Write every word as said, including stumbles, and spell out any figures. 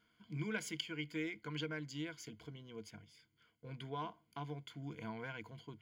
Nous, la sécurité, comme j'aime à le dire, c'est le premier niveau de service. On doit, avant tout et envers et contre